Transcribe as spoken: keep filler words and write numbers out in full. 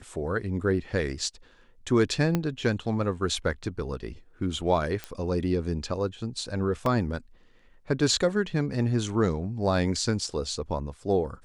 for in great haste, to attend a gentleman of respectability, whose wife, a lady of intelligence and refinement, had discovered him in his room lying senseless upon the floor.